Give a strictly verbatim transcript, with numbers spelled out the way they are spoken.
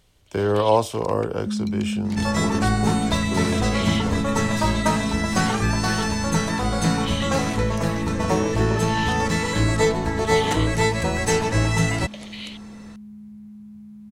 There are also art exhibitions for working food and markets.